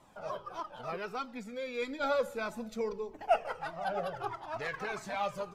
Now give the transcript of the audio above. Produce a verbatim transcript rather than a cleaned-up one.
राजा साहब किसी ने ये नहीं कहा सियासत छोड़ दो। देखे सियासत